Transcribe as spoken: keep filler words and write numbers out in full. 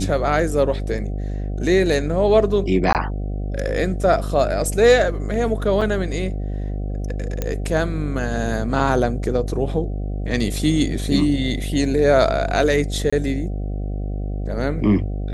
هبقى عايز اروح تاني. ليه؟ لان هو برضو ايه بقى؟ انت خ... اصل هي هي مكونة من ايه، كم معلم كده تروحوا، يعني في في في اللي هي قلعة شالي دي، تمام. مم.